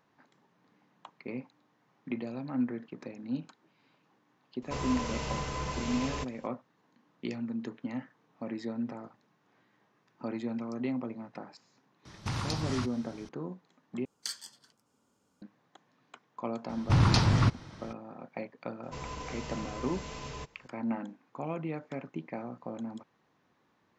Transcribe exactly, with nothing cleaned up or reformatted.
Oke, di dalam Android kita ini kita punya layout, punya layout yang bentuknya horizontal. Horizontal tadi yang paling atas. Kalau horizontal itu dia, kalau tambah uh, uh, item baru ke kanan. Kalau dia vertikal, kalau nambah